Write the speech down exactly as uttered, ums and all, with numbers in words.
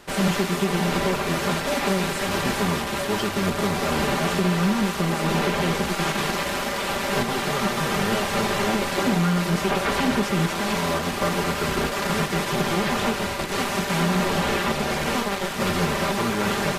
Sono stati chiedere un rapporto di trasporto e il servizio di trasporto, sfociati nel pronto, a terminare con le zone di trenta di la mano con sito sempre sinistra. No, non parlo per certezza.